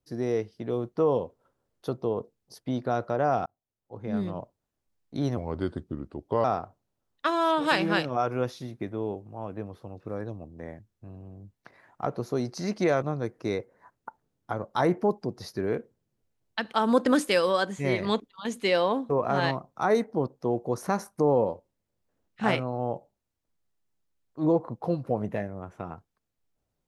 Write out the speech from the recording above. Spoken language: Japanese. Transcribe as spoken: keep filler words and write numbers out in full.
で拾うと、ちょっとスピーカーからお部屋のいいのが出てくるとか、ああ、そうはいはい。いうのはあるらしいけど、まあでもそのくらいだもんね。うん。あと、そう、一時期はなんだっけ、ああの、iPod って知ってる？あ、あ、持ってましたよ。ね私、持っえ。てましたよ。そう、あはい。の、iPod をこう挿すと、あはい。の、動くコンポみたいのがさ、